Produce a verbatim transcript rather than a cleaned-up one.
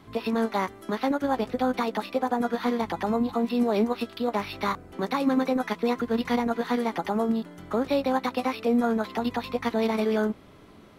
ってしまうが、正信は別動隊として馬場信春らと共に本陣を援護し危機を脱した。また今までの活躍ぶりから信春らと共に、後世では武田四天王の一人として数えられるよう